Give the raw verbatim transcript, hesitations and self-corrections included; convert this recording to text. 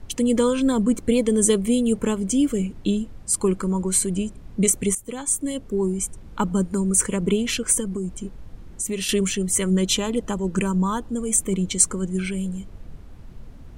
что не должна быть предана забвению правдивая и, сколько могу судить, беспристрастная повесть об одном из храбрейших событий, свершившемся в начале того громадного исторического движения.